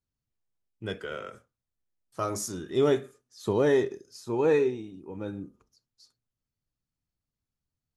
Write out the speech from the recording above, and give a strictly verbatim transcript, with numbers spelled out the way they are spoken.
那个方式，因为所谓所谓我们